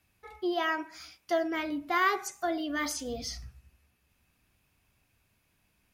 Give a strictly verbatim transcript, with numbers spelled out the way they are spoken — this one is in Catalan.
i amb tonalitats olivàcies.